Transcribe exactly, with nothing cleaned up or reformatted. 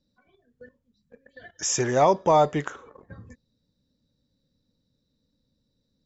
сериал папик